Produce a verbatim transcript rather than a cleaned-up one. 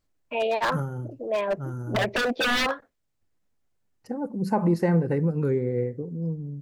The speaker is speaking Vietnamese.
Hay không? À, Nào à, đợi xem chưa? chắc là cũng sắp đi xem để thấy mọi người cũng